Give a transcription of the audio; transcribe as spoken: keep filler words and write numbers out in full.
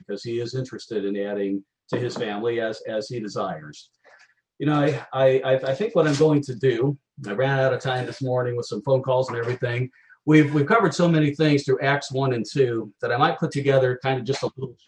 because he is interested in adding to his family as as he desires. You know, I I I think what I'm going to do. I ran out of time this morning with some phone calls and everything. We've we've covered so many things through Acts one and two that I might put together kind of just a little